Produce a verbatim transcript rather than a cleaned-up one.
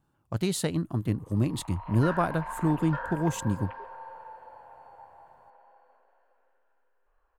Og det er sagen om den rumænske medarbejder Florin Poroșnicu.